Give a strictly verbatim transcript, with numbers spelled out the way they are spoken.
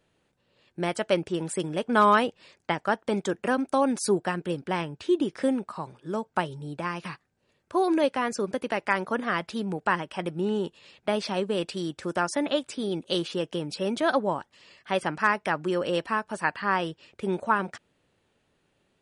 แม้จะเป็นเพียงสิ่งเล็กน้อยแต่ก็เป็นจุดเริ่มต้นสู่การเปลี่ยนแปลงที่ดีขึ้นของโลกใบนี้ได้ค่ะผู้อำนวยการศูนย์ปฏิบัติการค้นหาทีมหมูป่า Academy ได้ใช้เวที สองพันสิบแปด Asia Game Changer Award ให้สัมภาษณ์กับ วี โอ เอ ภาคภาษาไทยถึงความ